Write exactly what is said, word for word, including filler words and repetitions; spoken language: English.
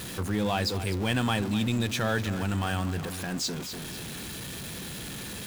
of realize, okay, when am I leading the charge and when am I on the defensive?